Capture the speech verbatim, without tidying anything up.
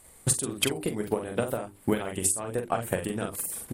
still joking with one another when I decided I've had enough.